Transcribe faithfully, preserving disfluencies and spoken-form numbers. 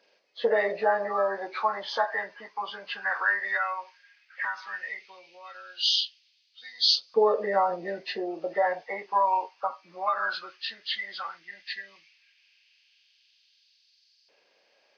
Today, January the twenty-second, People's Internet Radio, Catherine April Waters. Please support me on YouTube. Again, April Waters with two T's on YouTube.